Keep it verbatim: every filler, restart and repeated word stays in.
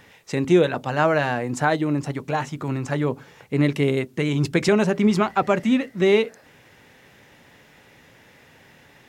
sentido de la palabra ensayo, un ensayo clásico, un ensayo en el que te inspeccionas a ti misma a partir de